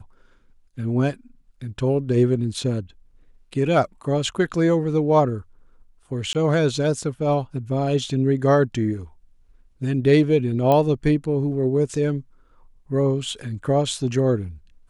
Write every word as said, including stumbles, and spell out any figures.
and went and told David and said, "Get up, cross quickly over the water, for so has Ahithophel advised in regard to you." Then David and all the people who were with him rose and crossed the Jordan,